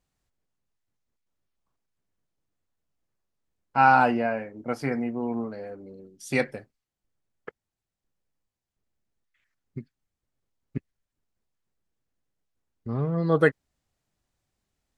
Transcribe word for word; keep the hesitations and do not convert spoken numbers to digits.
Ah, ya, en Resident Evil el siete. No, no te...